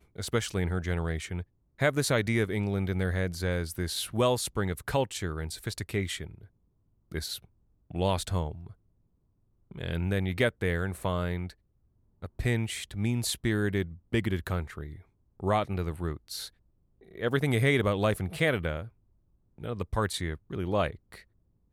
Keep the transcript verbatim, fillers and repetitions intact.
especially in her generation, have this idea of England in their heads as this wellspring of culture and sophistication, this lost home. And then you get there and find a pinched, mean-spirited, bigoted country, rotten to the roots. Everything you hate about life in Canada, none of the parts you really like.